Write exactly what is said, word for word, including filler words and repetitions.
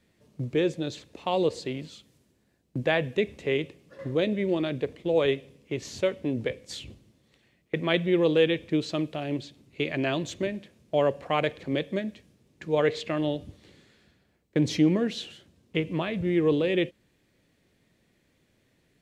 business policies that dictate when we want to deploy a certain bits. It might be related to sometimes an announcement or a product commitment to our external consumers. It might be related